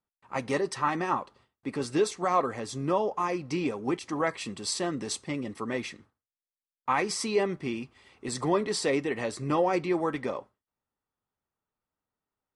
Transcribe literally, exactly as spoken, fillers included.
I get a timeout because this router has no idea which direction to send this ping information. I C M P is going to say that it has no idea where to go.